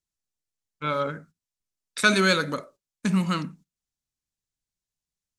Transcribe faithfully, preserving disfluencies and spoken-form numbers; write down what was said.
آه، خلي بالك بقى. المهم،